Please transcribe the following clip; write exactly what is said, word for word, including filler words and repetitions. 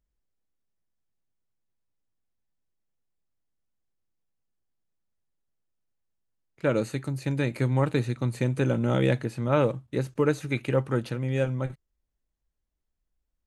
Claro, soy consciente de que he muerto y soy consciente de la nueva vida que se me ha dado. Y es por eso que quiero aprovechar mi vida al máximo.